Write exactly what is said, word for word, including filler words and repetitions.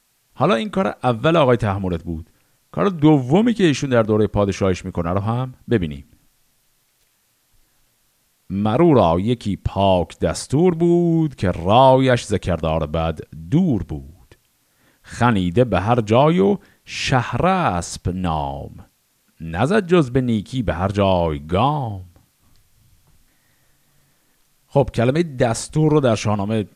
حالا این کار اول آقای تحمورد بود. کار دومی که ایشون در دوره پادشاهیش میکنه رو هم ببینیم. مرو را یکی پاک دستور بود، که رایش ز کردار بد دور بود. خنیده به هر جای و شهراسپ نام، نزد جز به نیکی به هر جای گام. خب کلمه دستور رو در شاهنامه